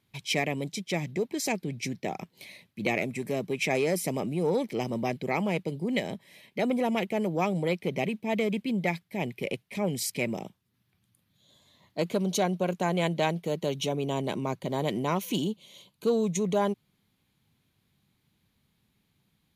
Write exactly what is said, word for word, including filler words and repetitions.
cara mencecah dua puluh satu juta. P D R M juga percaya Smart Mule telah membantu ramai pengguna dan menyelamatkan wang mereka daripada dipindahkan ke akaun skamer. Kementerian Pertanian dan Keterjaminan Makanan nafi kewujudan